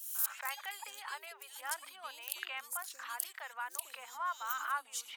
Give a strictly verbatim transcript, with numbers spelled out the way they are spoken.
Faculty અને વિદ્યાર્થીઓને campus ખાલી કરવાનું કહેવામાં આવ્યું છે.